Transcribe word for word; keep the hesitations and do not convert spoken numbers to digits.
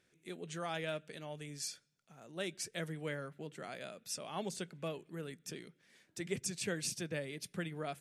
it will dry up, and all these uh, lakes everywhere will dry up. So I almost took a boat, really, to, to get to church today. It's pretty rough.